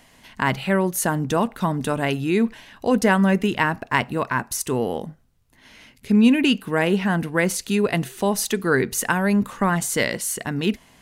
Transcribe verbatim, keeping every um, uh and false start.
at herald sun dot com dot a u or download the app at your app store. Community greyhound rescue and foster groups are in crisis amid